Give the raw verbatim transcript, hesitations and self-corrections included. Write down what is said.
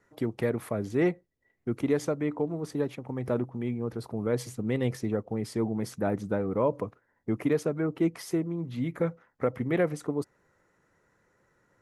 que eu quero fazer, eu queria saber, como você já tinha comentado comigo em outras conversas também, né, que você já conheceu algumas cidades da Europa, eu queria saber o que que você me indica para a primeira vez que eu vou